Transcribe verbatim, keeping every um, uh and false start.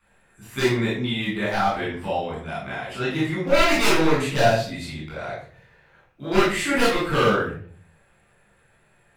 thing that needed to happen following that match. Like, if you want to get Orange Cassidy's heat back, what should have occurred